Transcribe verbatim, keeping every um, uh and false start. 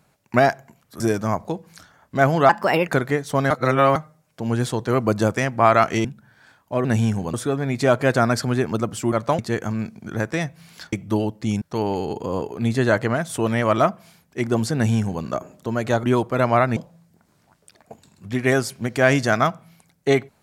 मैं देता हूँ आपको, मैं हूँ रात को एडिट करके सोने का कर रहा तो मुझे सोते हुए बच जाते हैं बारह एक और नहीं हुआ। उसके बाद मैं नीचे आके अचानक से मुझे मतलब शूट करता हूँ, नीचे हम रहते हैं एक दो तीन, तो नीचे जाके मैं सोने वाला एकदम से नहीं हूँ बंदा। तो मैं क्या करिए, ऊपर हमारा नहीं डिटेल्स में क्या ही जाना, एक